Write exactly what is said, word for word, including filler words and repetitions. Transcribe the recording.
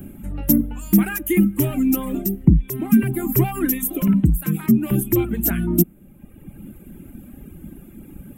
But I keep going on, more like a rolling stone, 'cause I have no stopping time.